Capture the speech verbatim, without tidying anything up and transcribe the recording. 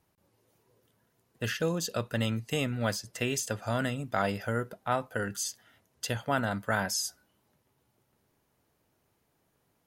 The show's opening theme was "A Taste of Honey" by Herb Alpert's Tijuana Brass.